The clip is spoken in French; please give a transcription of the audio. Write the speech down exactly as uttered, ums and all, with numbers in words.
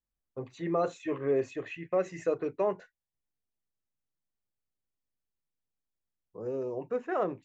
Un petit match sur, euh, sur FIFA si ça te tente. Euh, on peut faire un